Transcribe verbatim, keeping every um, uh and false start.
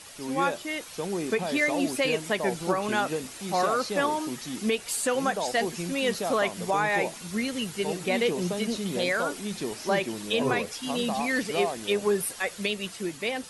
to watch it, but hearing you say it's like a grown-up horror film makes so much sense to me as to like why I really didn't get it and didn't care. Like in my teenage years, it, it was maybe too advanced.